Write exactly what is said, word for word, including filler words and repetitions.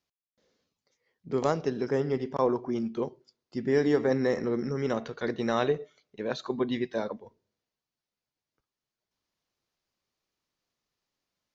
Durante il regno di Paolo quinto, Tiberio venne nominato cardinale e vescovo di Viterbo.